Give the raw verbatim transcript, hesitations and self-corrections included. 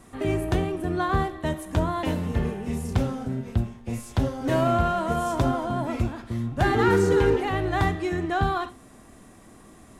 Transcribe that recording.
These things in life that's gonna be, it's gonna be, it's gonna no, be, it's gonna be. But I sure can let you know.